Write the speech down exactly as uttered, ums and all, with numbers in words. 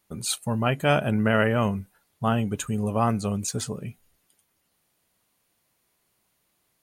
Formica and Maraone, lying between Levanzo and Sicily.